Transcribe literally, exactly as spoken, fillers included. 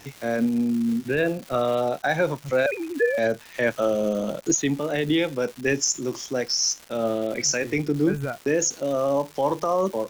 And then uh, I have a friend that have a simple idea, but that looks like uh, exciting to do. That? There's a portal for